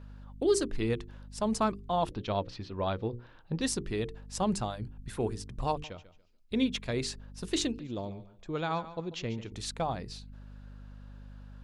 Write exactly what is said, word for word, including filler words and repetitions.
All this appeared sometime after Jarvis's arrival and disappeared sometime before his departure, in each case sufficiently long to allow of a change of disguise.